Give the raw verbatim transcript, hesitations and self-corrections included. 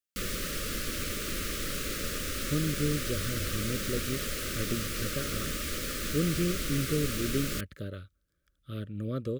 ᱩᱱᱜᱮ ᱡᱟᱦᱟᱸ ᱦᱟᱢᱮᱴ ᱞᱟᱹᱜᱤᱫ ᱟᱹᱰᱤᱧ ᱠᱷᱟᱴᱟᱜᱼᱟ ᱩᱱᱜᱮ ᱤᱧ ᱫᱚ ᱞᱤᱞᱤᱧ ᱟᱴᱠᱟᱨᱟ ᱟᱨ ᱱᱚᱣᱟ ᱫᱚ